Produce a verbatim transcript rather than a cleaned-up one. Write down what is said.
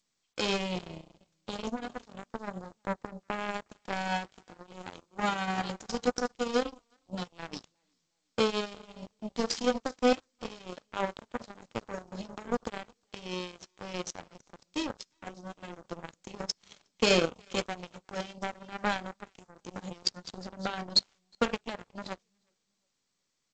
eh, él es una persona como muy poco empática, que todo le da igual, entonces yo creo que él no es la vida. Eh, yo siento que eh, a otras personas que podemos involucrar es pues a nuestros tíos, a unos de los demás tíos que, que también nos pueden dar una mano porque en últimas ellos son sus hermanos, porque claro, nosotros